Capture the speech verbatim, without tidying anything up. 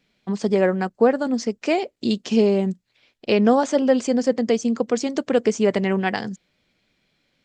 vamos a llegar a un acuerdo, no sé qué, y que eh, no va a ser del ciento setenta y cinco por ciento, pero que sí va a tener un arancel.